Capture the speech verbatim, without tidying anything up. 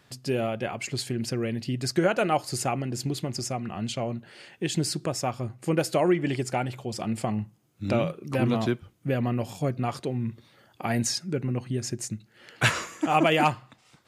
der, der Abschlussfilm Serenity. Das gehört dann auch zusammen, das muss man zusammen anschauen. Ist eine super Sache. Von der Story will ich jetzt gar nicht groß anfangen. Hm, da wäre man, wär man noch heute Nacht um eins, wird man noch hier sitzen. Aber ja,